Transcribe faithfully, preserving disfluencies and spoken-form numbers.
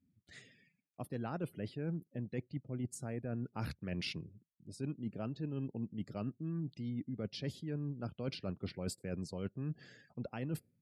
Auf der Ladefläche entdeckt die Polizei dann acht Menschen. Das sind Migrantinnen und Migranten, die über Tschechien nach Deutschland geschleust werden sollten. Und eine